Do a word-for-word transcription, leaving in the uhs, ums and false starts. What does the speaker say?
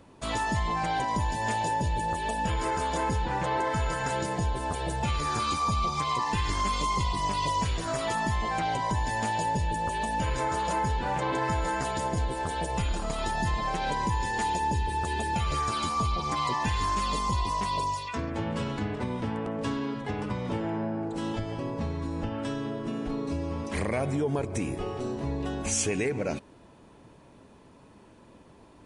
Radio Martí celebra